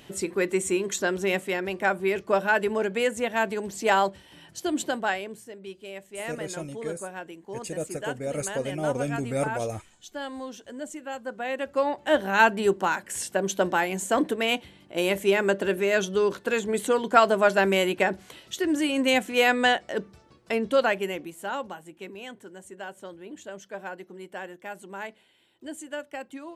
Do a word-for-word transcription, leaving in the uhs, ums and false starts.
cinquenta e cinco, estamos em F M em Cabo Verde com a Rádio Morabeza e a Rádio Comercial. Estamos também em Moçambique em F M, em Nampula com a Rádio Encontro, na cidade de Climane, em Nova Rádio Paz. Estamos na cidade da Beira com a Rádio Pax. Estamos também em São Tomé, em F M, através do retransmissor local da Voz da América. Estamos ainda em F M em toda a Guiné-Bissau, basicamente, na cidade de São Domingos. Estamos com a Rádio Comunitária de Casumai, na cidade de Catiú